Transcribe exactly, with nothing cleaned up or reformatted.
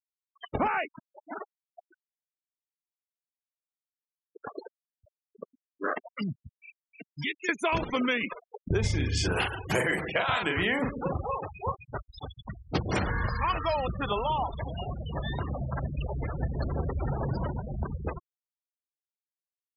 Fight! Get this off of me! This is uh, very kind of you. I'm going to the law.